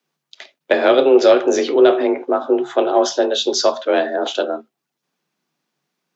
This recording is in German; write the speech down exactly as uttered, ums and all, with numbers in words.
Behörden sollten sich unabhängig machen von ausländischen Softwareherstellern.